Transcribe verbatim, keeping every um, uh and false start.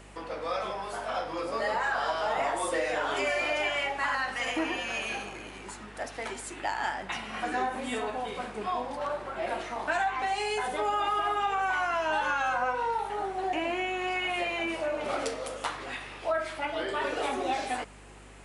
Agora vamos mostrar duas outras. Ah, modernas. É, parabéns! Muitas felicidades. Parabéns, vó!